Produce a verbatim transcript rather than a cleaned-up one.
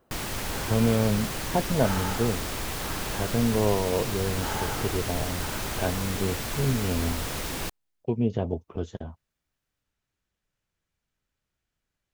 저는 하진 않는데 자전거 여행 가족들이랑 다니는 게 취미예요. 꿈이자 목표자.